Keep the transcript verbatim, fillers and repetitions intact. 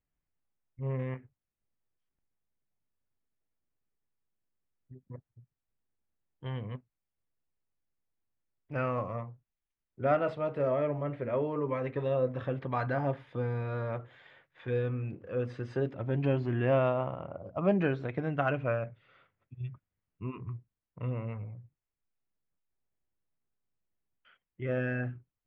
مم. مم. اه اه. لا انا سمعت ايرون مان في الاول، وبعد كده دخلت بعدها في في سلسلة افنجرز اللي هي افنجرز، اكيد انت عارفها يعني. مم. مم. ياه.